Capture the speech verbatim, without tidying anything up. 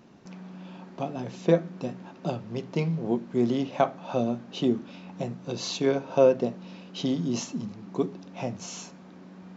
but I felt that a meeting would really help her heal and assure her that he is in good hands